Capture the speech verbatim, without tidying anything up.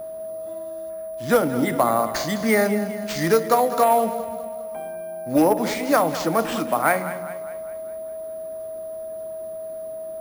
任你把皮鞭举得高高，我不需要什么自白。